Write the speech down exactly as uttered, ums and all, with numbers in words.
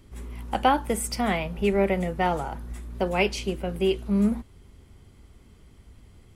About this time, he wrote a novella, The White Sheep of the Umm